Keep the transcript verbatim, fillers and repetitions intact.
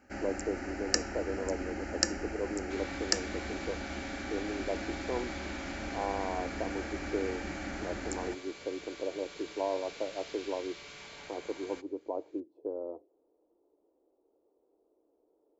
letos budeme sa venovať možno takýmto drobným vylepšeniam, takýmto jemným zapiskom a tam už by ste vlastne mali vidieť celý ten prehľad tých zľav, aké, aké zľavy, ako dlho bude platiť